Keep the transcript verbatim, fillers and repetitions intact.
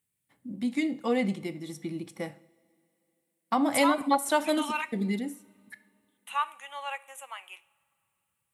Bir gün oraya da gidebiliriz birlikte. Ama en az Tam masrafla gün nasıl olarak çıkabiliriz? tam gün olarak ne zaman gel